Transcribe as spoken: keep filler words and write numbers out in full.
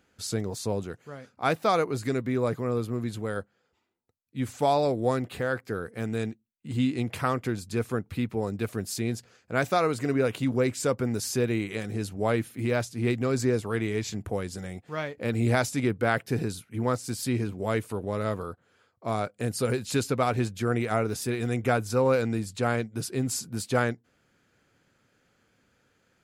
single soldier. Right. I thought it was going to be like one of those movies where you follow one character and then he encounters different people in different scenes. And I thought it was going to be like he wakes up in the city and his wife, he has to, he knows he has radiation poisoning. Right. And he has to get back to his, he wants to see his wife or whatever. Uh, and so it's just about his journey out of the city. And then Godzilla and these giant, this ins, this giant